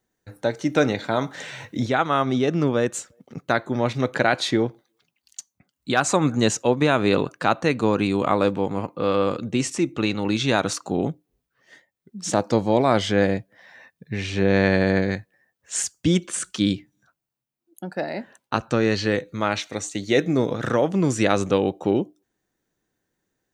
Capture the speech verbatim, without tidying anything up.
Tak ti to nechám. Ja mám jednu vec, takú možno kratšiu. Ja som dnes objavil kategóriu alebo e, disciplínu lyžiarsku. Sa to volá, že, že speedski. Okay. A to je, že máš proste jednu rovnú zjazdovku